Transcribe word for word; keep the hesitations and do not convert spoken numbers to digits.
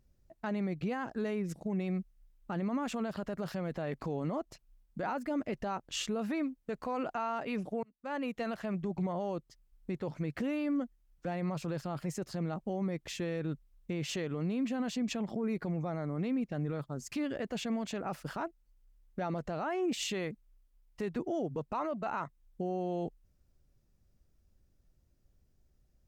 אני מגיע לאבחונים, אני ממש הולך לתת לכם את העקרונות, ואז גם את השלבים בכל האבחון, ואני אתן לכם דוגמאות מתוך מקרים, ואני ממש הולך להכניס אתכם לעומק של שאלונים שאנשים שלחו לי, כמובן אנונימית, אני לא יכול להזכיר את השמות של אף אחד, והמטרה היא שתדעו בפעם הבאה, או